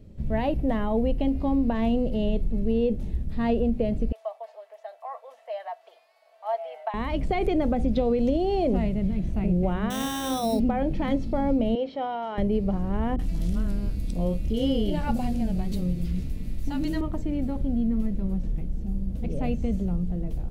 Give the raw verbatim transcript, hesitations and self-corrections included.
Right now, we can combine it with high-intensity focused ultrasound or ultherapy. O, diba? Excited na ba si Joelyn? Excited na, excited. Wow! Parang transformation, diba? Mama. Okay. Kinakabahan ka na ba, Joelyn? Sabi naman kasi ni Doc, hindi naman daw masakit. So, excited yes. lang talaga.